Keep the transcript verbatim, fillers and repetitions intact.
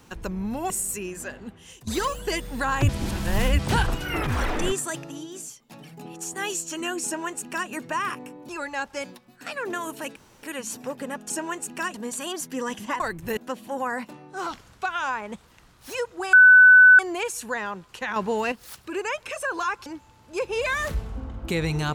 at the more season. You'll fit right. Days like these, it's nice to know someone's got your back. You're not that. I don't know if I could have spoken up to someone's got Miss Amesby like that or that before. Oh, fine. You win in this round, cowboy. But it ain't 'cause I like you. You hear? Giving up.